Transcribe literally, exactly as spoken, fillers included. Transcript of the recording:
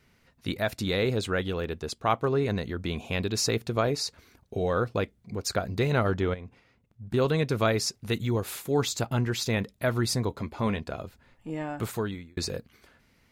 the F D A has regulated this properly and that you're being handed a safe device, or like what Scott and Dana are doing, building a device that you are forced to understand every single component of yeah. before you use it.